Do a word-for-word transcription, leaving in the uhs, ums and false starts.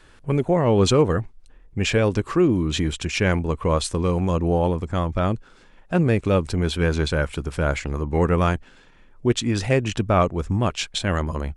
When the quarrel was over, Michel de Cruz used to shamble across the low mud wall of the compound and make love to Miss Vezes after the fashion of the borderline, which is hedged about with much ceremony.